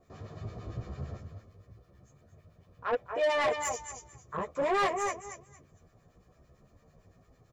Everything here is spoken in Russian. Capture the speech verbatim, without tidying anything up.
Опять! Опять!